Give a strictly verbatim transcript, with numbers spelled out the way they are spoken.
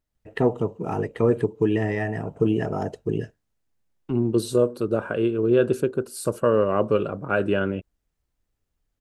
الكوكب، على الكواكب كلها يعني، او كل الابعاد كلها. مم، بالظبط، ده حقيقي، وهي دي فكرة السفر عبر الأبعاد يعني.